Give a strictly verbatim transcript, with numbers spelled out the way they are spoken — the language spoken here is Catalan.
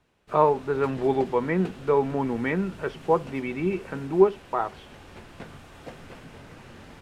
El desenvolupament del monument es pot dividir en dues parts.